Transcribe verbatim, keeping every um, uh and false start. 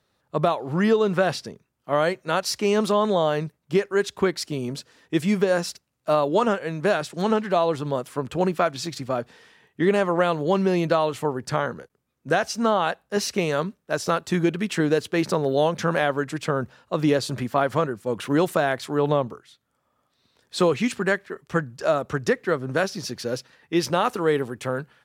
about real investing, all right? Not scams online, get-rich-quick schemes. If you invest, uh, one hundred, invest one hundred dollars a month from twenty-five to sixty-five, you're going to have around one million dollars for retirement. That's not a scam. That's not too good to be true. That's based on the long-term average return of the S and P five hundred, folks. Real facts, real numbers. So a huge predictor, pred, uh, predictor of investing success is not the rate of return,